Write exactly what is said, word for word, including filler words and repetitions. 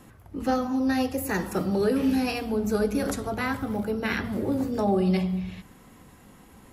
Vâng, hôm nay cái sản phẩm mới hôm nay em muốn giới thiệu cho các bác là một cái mã mũ nồi này.